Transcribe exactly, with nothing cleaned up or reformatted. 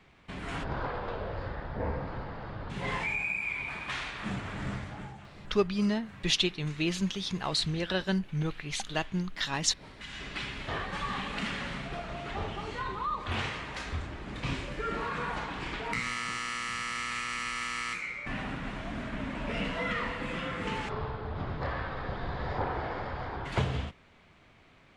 Turbine besteht im Wesentlichen aus mehreren möglichst glatten Kreis